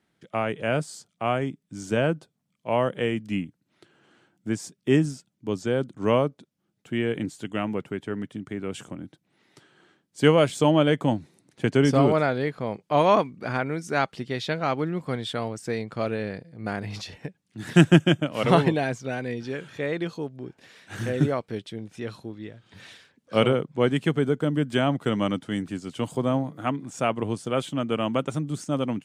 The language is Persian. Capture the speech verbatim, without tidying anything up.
I S I Z R A D. This is با زد راد توی اینستاگرام و توییتر میتونید پیداش کنید. سیاوش سلام علیکم. چطوری؟ سلام علیکم. آقا هنوز اپلیکیشن قبول میکنی شما واسه این کار منیجر؟ آره فایننس منیجر خیلی خوب بود. خیلی اپورتونتی خوبیه. آره باید یکی رو پیدا کنم بیاد جمع کنه منو تو این چیزا، چون خودم هم صبر و حوصله‌اش ندارم، بعد اصلا دوست ندارم